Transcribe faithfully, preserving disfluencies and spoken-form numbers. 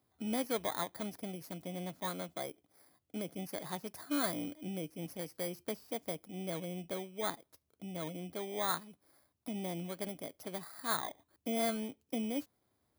measurable outcomes can be something in the form of, like, making sure it has a time, making sure it's very specific, knowing the what, knowing the why, and then we're going to get to the how. And in this